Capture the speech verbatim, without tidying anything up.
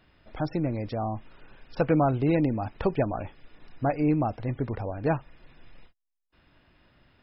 ဖမ်းဆီးနိုင်ခဲ့ကြောင်းစက်တင်ဘာလေးရက်နေ့မှာထုတ်ပြန်ပါတယ်။မအေးအေးမာသတင်းပေးပို့ထားပါတယ်ဗျာ။